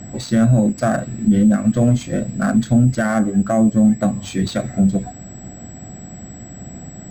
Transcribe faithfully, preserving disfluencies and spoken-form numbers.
先后在绵阳中学、南充嘉陵高中等学校工作。